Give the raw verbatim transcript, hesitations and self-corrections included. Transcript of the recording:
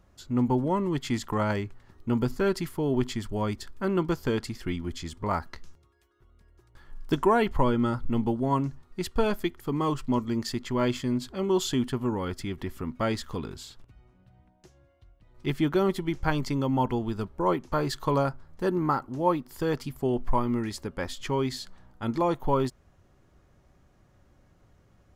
number one which is grey, number thirty-four which is white, and number thirty-three which is black. The grey primer, number one, is perfect for most modelling situations and will suit a variety of different base colours. If you're going to be painting a model with a bright base colour, then matte white thirty-four primer is the best choice, and likewise